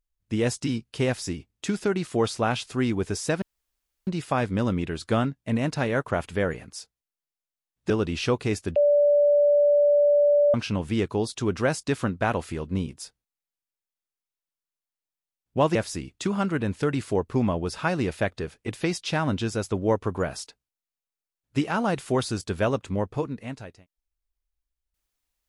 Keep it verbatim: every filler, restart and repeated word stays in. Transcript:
The S D K F C two thirty-four dash three with a seventy-five millimeter gun and anti-aircraft variants. The ability showcased the functional vehicles to address different battlefield needs. While the F C two thirty-four Puma was highly effective, it faced challenges as the war progressed. The Allied forces developed more potent anti-tank